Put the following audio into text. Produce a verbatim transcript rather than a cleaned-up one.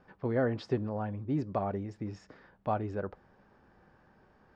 but we are interested in aligning these bodies, these bodies that are